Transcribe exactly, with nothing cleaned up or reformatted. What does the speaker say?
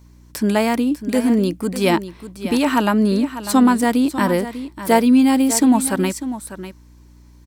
थुनलाइयारि दोहोननि गुदिया बे हालामनि समाजारि आरो जारिमिनारि सोमावसारनाय